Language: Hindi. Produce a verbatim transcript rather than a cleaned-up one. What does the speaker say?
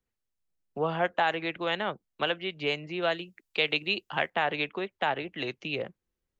वो हर टारगेट को है ना, मतलब ये जेनजी वाली कैटेगरी हर टारगेट को एक टारगेट लेती है।